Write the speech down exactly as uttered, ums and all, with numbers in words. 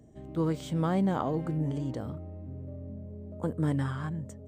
durch meine Augenlider und meine Hand.